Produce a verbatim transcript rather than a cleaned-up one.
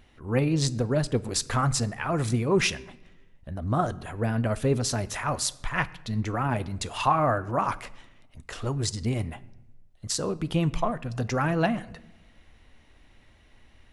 raised the rest of Wisconsin out of the ocean, and the mud around our Favosite's house packed and dried into hard rock and closed it in, and so it became part of the dry land.